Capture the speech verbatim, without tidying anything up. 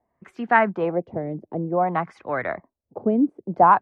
sixty-five day returns on your next order. Quince dot